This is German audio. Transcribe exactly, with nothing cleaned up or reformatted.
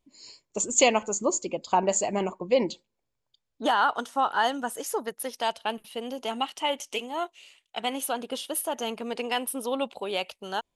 Das ist ja noch das Lustige dran, dass er immer noch gewinnt. Ja, und vor allem, was ich so witzig daran finde, der macht halt Dinge, wenn ich so an die Geschwister denke, mit den ganzen Soloprojekten, ne?